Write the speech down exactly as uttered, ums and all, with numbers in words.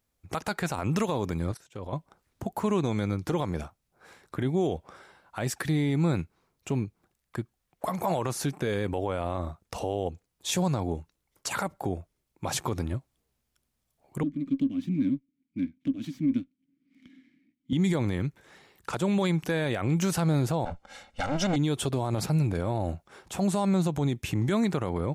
딱딱해서 안 들어가거든요, 수저가. 포크로 넣으면 들어갑니다. 그리고 아이스크림은 좀 그 꽝꽝 얼었을 때 먹어야 더 시원하고 차갑고 맛있거든요. 그러고 보니까 더 맛있네요. 네, 더 맛있습니다. 이미경님, 가족 모임 때 양주 사면서 양주 미니어처도 하나 샀는데요. 청소하면서 보니 빈병이더라고요.